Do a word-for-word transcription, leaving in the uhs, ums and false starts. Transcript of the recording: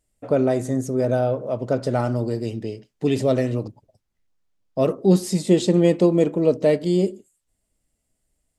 आपका लाइसेंस वगैरह, आपका चालान हो गया कहीं पे, पुलिस वाले ने रोक दिया, और उस सिचुएशन में तो मेरे को लगता है कि